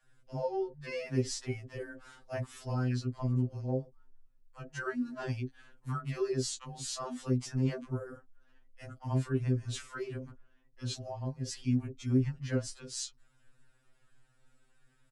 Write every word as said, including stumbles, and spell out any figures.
All day they stayed there, like flies upon the wall. But during the night, Virgilius stole softly to the emperor, and offered him his freedom, as long as he would do him justice.